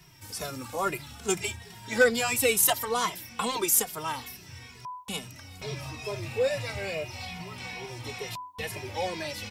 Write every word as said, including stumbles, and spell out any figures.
He's having a party. Look, he, you heard him yell. He said he's set for life. I won't be set for life. Him. Hey, you fucking quit over here. We're gonna get that shit. That's gonna be all man shit.